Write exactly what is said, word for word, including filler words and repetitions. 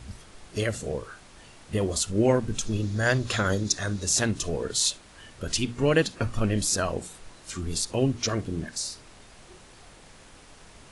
Therefore, there was war between mankind and the centaurs, but he brought it upon himself through his own drunkenness.